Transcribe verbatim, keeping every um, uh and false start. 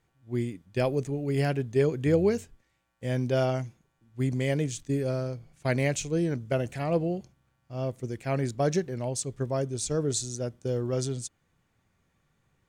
we dealt with what we had to deal deal with, and uh, we managed the uh, financially and have been accountable uh, for the county's budget, and also provide the services that the residents.